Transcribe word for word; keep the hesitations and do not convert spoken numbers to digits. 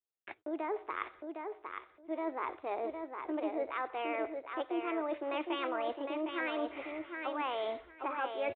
Who does that? Who does that? Who does that to Who does that somebody to who's out there who's out taking there, time away from their family, taking time away to help your